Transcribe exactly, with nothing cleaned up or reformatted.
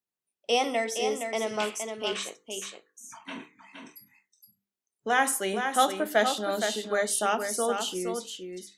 and nurses, and, nurses and amongst, and amongst patients. patients. Lastly, Lastly, health professionals, health professionals should wear soft-soled shoes, shoes